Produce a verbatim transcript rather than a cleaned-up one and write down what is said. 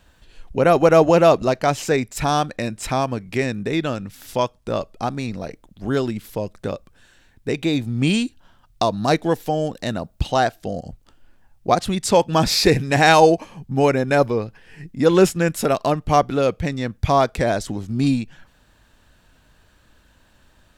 What up, what up, what up? Like I say time and time again, they done fucked up. I mean, like, really fucked up. They gave me a microphone and a platform. Watch me talk my shit now more than ever. You're listening to the Unpopular Opinion Podcast with me,